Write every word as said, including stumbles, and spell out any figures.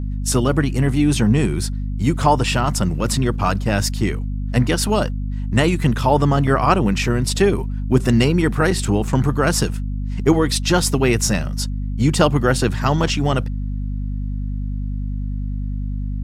Celebrity interviews or news, you call the shots on what's in your podcast queue. And guess what? Now you can call them on your auto insurance too with the Name Your Price tool from Progressive. It works just the way it sounds. You tell Progressive how much you want to pay.